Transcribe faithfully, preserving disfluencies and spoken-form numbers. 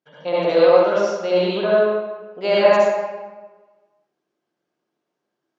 entre otros del libro Guerras